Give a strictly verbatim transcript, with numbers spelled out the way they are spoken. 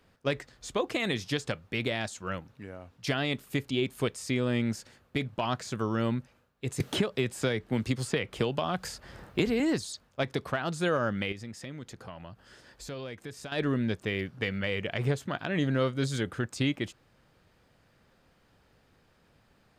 Like, Spokane is just a big-ass room. Yeah. Giant fifty-eight foot ceilings, big box of a room. It's a kill. It's like when people say a kill box, it is. Like, the crowds there are amazing. Same with Tacoma. So, like, this side room that they, they made, I guess my, I don't even know if this is a critique. It's